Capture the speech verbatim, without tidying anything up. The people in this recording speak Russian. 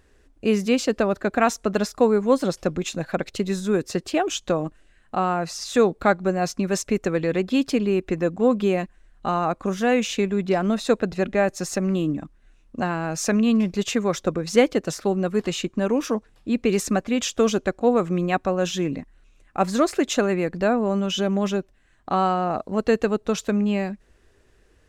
И здесь это вот как раз подростковый возраст обычно характеризуется тем, что а, все, как бы нас ни воспитывали родители, педагоги, а, окружающие люди, оно все подвергается сомнению. А, сомнению для чего? Чтобы взять это, словно вытащить наружу и пересмотреть, что же такого в меня положили. А взрослый человек, да, он уже может а, вот это вот то, что мне